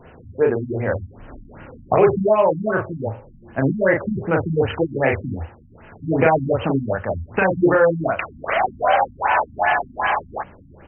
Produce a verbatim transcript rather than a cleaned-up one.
Good that you're here. I wish you all a wonderful and Merry Christmas in your school next year. God bless America. Thank you very much.